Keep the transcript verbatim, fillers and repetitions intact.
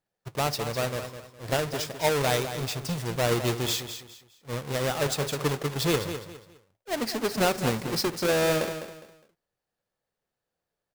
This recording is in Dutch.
verplaatsen. Dat er nog ruimte is voor allerlei initiatieven waar je dit dus uh, ja, je uitzet zou kunnen publiceren. En ik zit even na te denken. Is het... Uh,